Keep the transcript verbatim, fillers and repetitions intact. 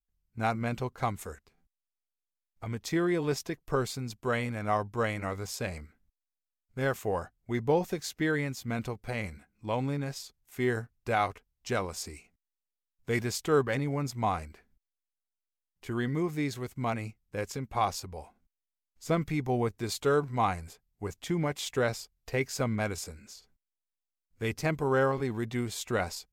not mental comfort. A materialistic person's brain and our brain are the same. Therefore, we both experience mental pain, loneliness, fear, doubt, jealousy. They disturb anyone's mind. To remove these with money, that's impossible. Some people with disturbed minds, with too much stress, take some medicines. They temporarily reduce stress,